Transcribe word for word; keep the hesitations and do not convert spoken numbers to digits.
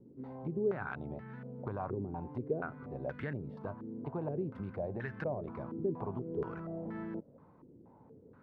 di due anime, quella romantica del pianista e quella ritmica ed elettronica del produttore.